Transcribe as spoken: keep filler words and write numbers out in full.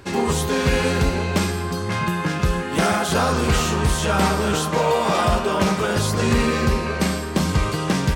Пусти, я залишуся лиш спогадом весни.